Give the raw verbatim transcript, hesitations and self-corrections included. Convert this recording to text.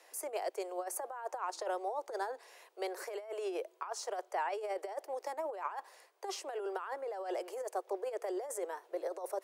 خمسمائة وسبعة عشر مواطنا من خلال عشرة عيادات متنوعة تشمل المعامل والأجهزة الطبية اللازمة، بالإضافة